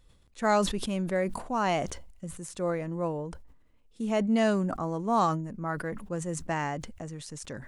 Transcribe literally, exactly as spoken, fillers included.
Charles became very quiet as the story unrolled. He had known all along that Margaret was as bad as her sister.